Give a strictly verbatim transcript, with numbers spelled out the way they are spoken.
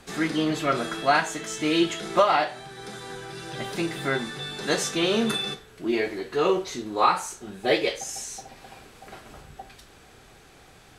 Three games were on the classic stage, but I think for this game, we are going to go to Las Vegas.